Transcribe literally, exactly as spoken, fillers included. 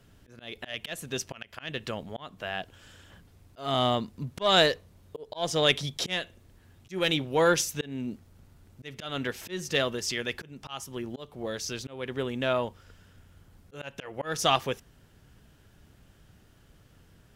And I, I guess at this point, I kind of don't want that. Um, but also, like, he can't do any worse than they've done under Fizdale this year. They couldn't possibly look worse. There's no way to really know that they're worse off with